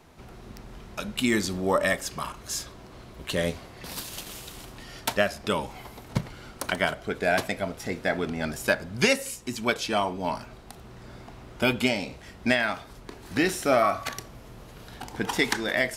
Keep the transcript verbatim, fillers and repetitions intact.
a Gears of War Xbox. Okay, that's dope. I gotta put that. I think I'm gonna take that with me on the set. This is what y'all want. The game. Now, this uh, particular Xbox